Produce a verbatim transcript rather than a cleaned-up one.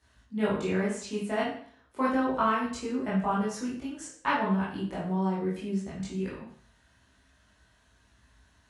No, dearest, he said, for though I, too, am fond of sweet things, I will not eat them while I refuse them to you.